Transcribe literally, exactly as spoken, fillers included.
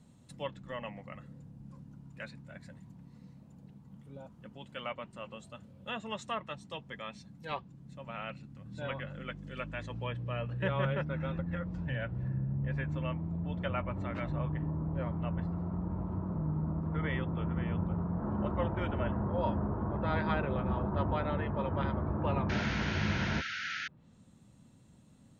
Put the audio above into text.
Sport Chrono mukana, käsittääkseni. Kyllä. Ja putken läpät saa tosta. No, sulla on start and stoppi kanssa. Joo. Se on vähän ärsyttävä. Sullakin yllä, yllättäen se on pois päältä. Joo, ei sitä kannata käyttää. Ja, ja sit sulla on putken läpät saa kanssa auki. Joo. Napista. Hyviä juttuja, hyviä juttuja. Ootko ollut tyytyväinen? Oo. No, tää on ihan erilainen auto. Tää painaa niin paljon vähemmän kuin Panamera.